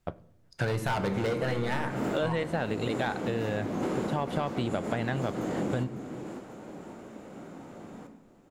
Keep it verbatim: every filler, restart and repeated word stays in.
แบบทะเลสาบเล็กๆอะไรเงี้ยเออทะเลสาบเล็กๆอ่ะเออชอบชอบดีแบบไปนั่งแบบเพลิน